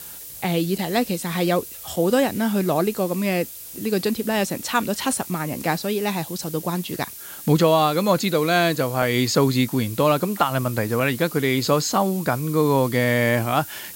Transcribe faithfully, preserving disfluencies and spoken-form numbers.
誒議題咧，其實係有好多人啦去攞呢個咁嘅呢個津貼咧，有成差唔多七十萬人㗎，所以咧係好受到關注㗎。冇錯啊，咁我知道咧就係數字固然多啦，咁但係問題就係咧，而家佢哋所收緊嗰個嘅嚇